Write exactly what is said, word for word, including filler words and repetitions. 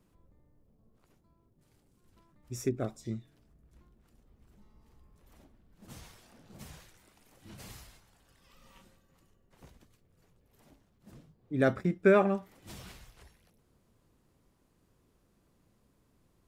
Et c'est parti. Il a pris peur là.